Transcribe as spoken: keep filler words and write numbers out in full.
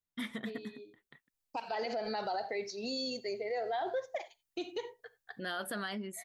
E acabar levando uma bala perdida, entendeu? Lá eu gostei. Nossa, mas isso